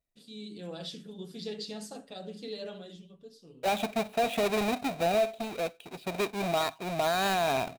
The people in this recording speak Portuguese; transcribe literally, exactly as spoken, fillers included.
Que eu acho que o Luffy já tinha sacado que ele era mais de uma pessoa. Eu acho que o foreshadowing muito bom é que, é que sobre o mar, o mar